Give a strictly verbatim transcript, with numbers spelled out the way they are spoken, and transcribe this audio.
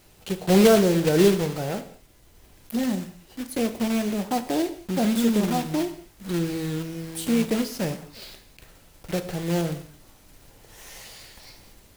이렇게 공연을 열린 건가요? 네, 실제 공연도 하고 연주도 음. 하고 음. 지휘도 했어요. 그렇다면